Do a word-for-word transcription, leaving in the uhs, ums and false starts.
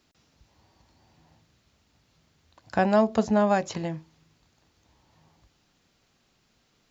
канал познаватели